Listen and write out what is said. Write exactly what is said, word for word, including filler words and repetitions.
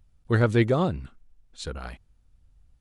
"Where have they gone?" said I.